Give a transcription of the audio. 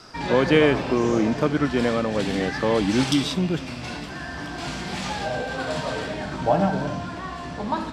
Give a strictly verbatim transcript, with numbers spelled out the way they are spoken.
어제 그 인터뷰를 진행하는 과정에서 일기 신도 뭐냐고. 엄마.